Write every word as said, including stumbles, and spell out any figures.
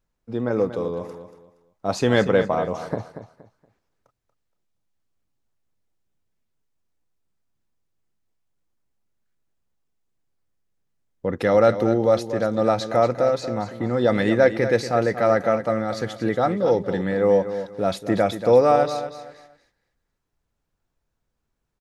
Dímelo todo. Así me preparo. Porque ahora tú vas tirando las cartas, imagino, y a medida que te sale cada carta me vas explicando, o primero las tiras todas.